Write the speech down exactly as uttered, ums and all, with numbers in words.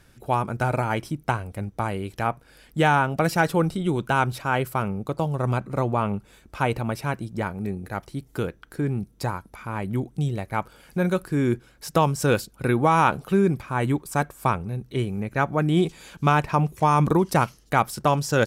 ความอันตรายที่ต่างกันไปครับอย่างประชาชนที่อยู่ตามชายฝั่งก็ต้องระมัดระวังภัยธรรมชาติอีกอย่างหนึ่งครับที่เกิดขึ้นจากพายุนี่แหละครับนั่นก็คือ Storm Surge หรือว่าคลื่นพายุซัดฝั่งนั่นเองนะครับวันนี้มาทำความรู้จักกับ Storm Surge